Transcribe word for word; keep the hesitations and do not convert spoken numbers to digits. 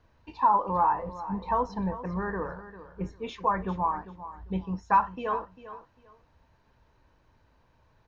Vital arrives and tells him that the murderer is Ishwar Dewan, making Sahil